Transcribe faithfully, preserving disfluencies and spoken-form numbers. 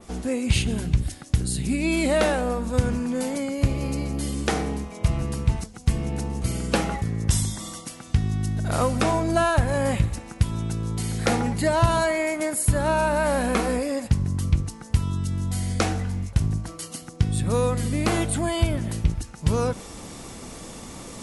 Patient, does he have a name? I won't lie, I'm dying inside. Torn between what